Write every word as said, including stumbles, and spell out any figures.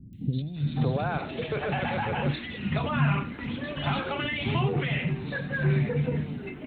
To laugh. Come on. How come it ain't moving?